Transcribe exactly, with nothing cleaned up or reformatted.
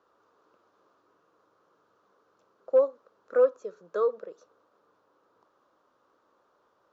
call против добрый